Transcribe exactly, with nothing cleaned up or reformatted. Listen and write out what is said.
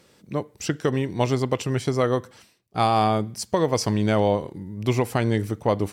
No przykro mi, może zobaczymy się za rok. A sporo was ominęło, dużo fajnych wykładów,